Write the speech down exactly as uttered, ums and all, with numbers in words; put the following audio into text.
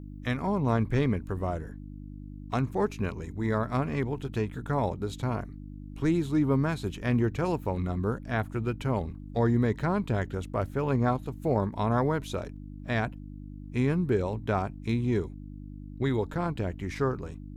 an online payment provider. Unfortunately, we are unable to take your call at this time. Please leave a message and your telephone number after the tone, or you may contact us by filling out the form on our website at ian bill dot e u. We will contact you shortly.